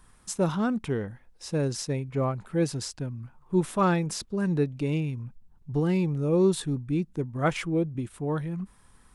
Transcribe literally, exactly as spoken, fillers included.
It's the hunter, says Saint John Chrysostom, who finds splendid game, blame those who beat the brushwood before him?